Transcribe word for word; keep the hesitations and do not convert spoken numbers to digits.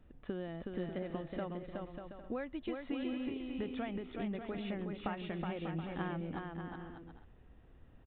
to the, to the table. So, where did you see the trends in the question fashion heading? Um, um,